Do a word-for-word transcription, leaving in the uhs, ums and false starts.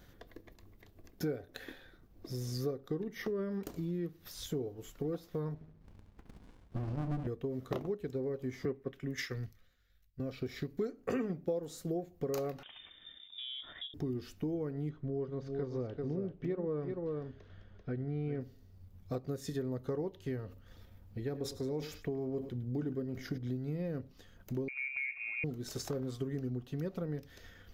Так, закручиваем, и все, устройство готовим к работе. Давайте еще подключим наши щупы. Пару слов про щупы, что о них можно, можно сказать. сказать. Ну, первое, первое, они относительно короткие. Я бы сказал, что вот были бы они чуть длиннее, было, ну, в сочетании с другими мультиметрами.